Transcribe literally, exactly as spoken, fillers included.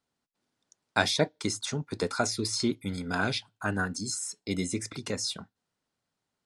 À chaque question peut être associée une image, un indice et des explications.